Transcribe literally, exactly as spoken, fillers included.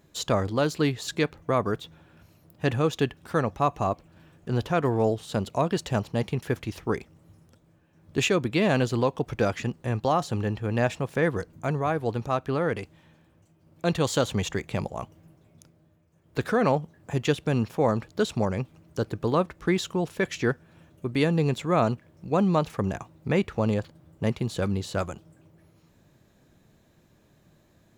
star Leslie Skip Roberts, had hosted Colonel Pop Pop in the title role since August tenth, nineteen fifty-three. The show began as a local production and blossomed into a national favorite, unrivaled in popularity, until Sesame Street came along. The Colonel had just been informed this morning that the beloved preschool fixture would be ending its run one month from now, May twentieth, nineteen seventy-seven.